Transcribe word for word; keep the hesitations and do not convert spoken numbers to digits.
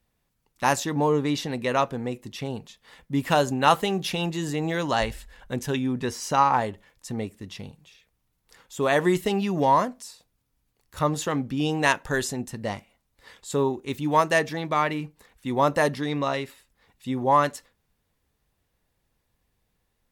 That's your motivation to get up and make the change. Because nothing changes in your life until you decide to make the change. So everything you want comes from being that person today. So if you want that dream body, if you want that dream life, if you want